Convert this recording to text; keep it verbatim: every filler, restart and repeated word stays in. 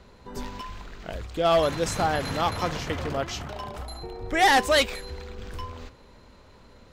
Alright, go, and this time, not concentrate too much. But yeah, it's like...